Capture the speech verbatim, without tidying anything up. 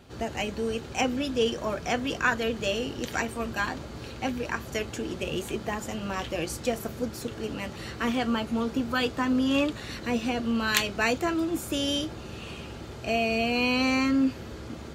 that I do it every day or every other day. If I forgot, every after three days, it doesn't matter. It's just a food supplement. I have my multivitamin, I have my vitamin C, and